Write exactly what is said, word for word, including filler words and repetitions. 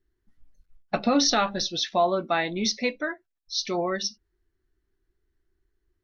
A post office was followed by a newspaper, stores,